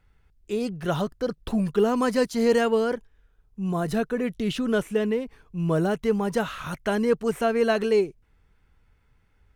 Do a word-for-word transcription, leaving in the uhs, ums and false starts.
एक ग्राहक तर थुंकला माझ्या चेहेऱ्यावर. माझ्याकडे टिश्यू नसल्याने मला ते माझ्या हाताने पुसावे लागले.